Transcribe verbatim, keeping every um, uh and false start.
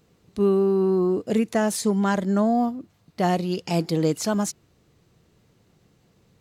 Bu Rita Sumarno dari Adelaide. Selamat